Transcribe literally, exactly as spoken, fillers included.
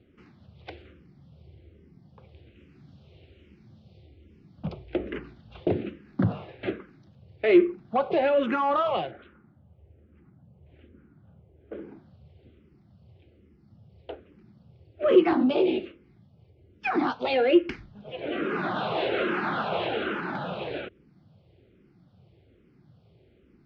Hey, what the hell is going on? Wait a minute. You're not Larry.